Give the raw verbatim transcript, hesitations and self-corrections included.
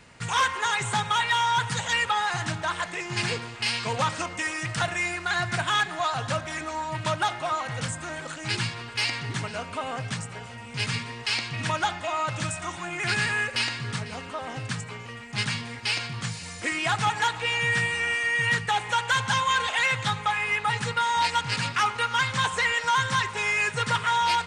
أطلع سمايات حيبان تحتي كواخبتي كريمة برهان وقلقلو ملقات رستخي ملقات رستخي ملقات رستخي ملقات رستخي هي ملقي تستطيع ورحي كم بي ما يزبالك عود ما يمسيل الله يتيز بحاط